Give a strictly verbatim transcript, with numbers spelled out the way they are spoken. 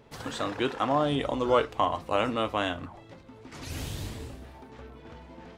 Which sounds good. Am I on the right path? I don't know if I am.